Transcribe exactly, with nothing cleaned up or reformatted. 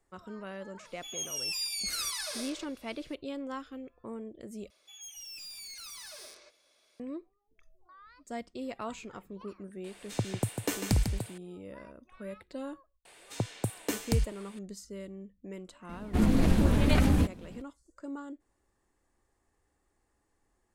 machen, weil sonst sterbt ihr, glaube ich. Sie ist schon fertig mit ihren Sachen und sie... Hm? Seid ihr hier auch schon auf einem guten Weg durch die, durch die äh, Projekte? Mir fehlt ja nur noch ein bisschen mental. Und ich werde mich ja gleich noch kümmern.